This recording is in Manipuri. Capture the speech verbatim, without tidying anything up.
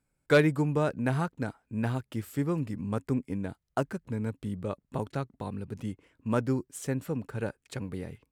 ꯀꯔꯤꯒꯨꯝꯕ ꯅꯍꯥꯛꯅ ꯅꯍꯥꯛꯀꯤ ꯐꯤꯚꯝꯒꯤ ꯃꯇꯨꯡ ꯏꯟꯅ ꯑꯀꯛꯅꯅ ꯄꯤꯕ ꯄꯥꯎꯇꯥꯛ ꯄꯥꯝꯂꯕꯗꯤ ꯃꯗꯨ ꯁꯦꯟꯐꯝ ꯈꯔ ꯆꯪꯕ ꯌꯥꯏ꯫